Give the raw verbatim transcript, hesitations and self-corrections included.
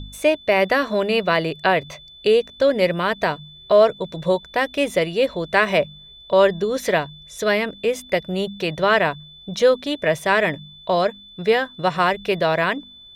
से पैदा होने वाले अर्थ, एक तो निर्माता, और उपभोक्ता के ज़रिए होता है, और दूसरा, स्वयं इस तकनीक के द्वारा, जो कि प्रसारण, और व्य वहार के दौरान